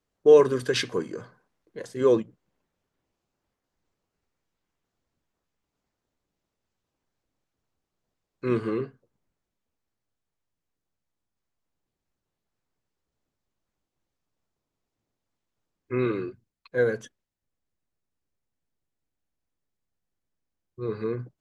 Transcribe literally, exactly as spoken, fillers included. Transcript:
bordür taşı koyuyor. Mesela yol. Hı hı. Hı. Evet. Hı hı.